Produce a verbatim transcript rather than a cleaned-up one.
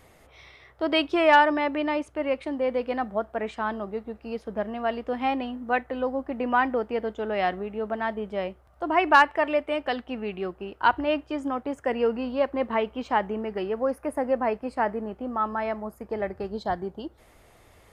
तो देखिए यार, मैं भी ना इस पे रिएक्शन दे दे के ना बहुत परेशान हो गई, क्योंकि ये सुधरने वाली तो है नहीं, बट लोगों की डिमांड होती है तो चलो यार वीडियो बना दी जाए। तो भाई बात कर लेते हैं कल की वीडियो की। आपने एक चीज़ नोटिस करी होगी, ये अपने भाई की शादी में गई है। वो इसके सगे भाई की शादी नहीं थी, मामा या मौसी के लड़के की शादी थी।